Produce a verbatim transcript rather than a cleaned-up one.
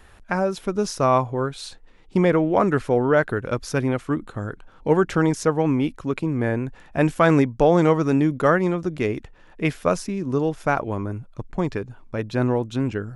As for the Sawhorse, he made a wonderful record upsetting a fruit cart, overturning several meek-looking men, and finally bowling over the new guardian of the gate, a fussy little fat woman appointed by General Ginger.